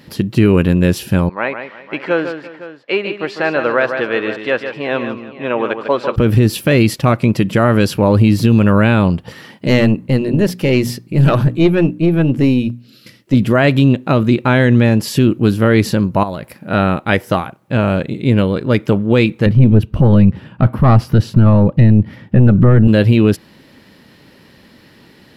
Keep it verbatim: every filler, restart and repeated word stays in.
to do it in this film, right? Because eighty percent of the rest of it is just him, you know, with a close-up of his face talking to Jarvis while he's zooming around. And and in this case, you know, even even the the dragging of the Iron Man suit was very symbolic, uh, I thought. Uh, you know, like the weight that he was pulling across the snow and, and the burden that he was